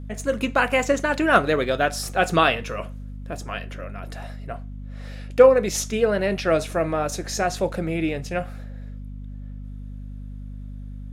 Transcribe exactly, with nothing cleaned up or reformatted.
It's Little Geek Podcast. It's not too long. There we go. That's that's my intro. That's my intro. Not, uh, you know. Don't want to be stealing intros from uh, successful comedians, you know.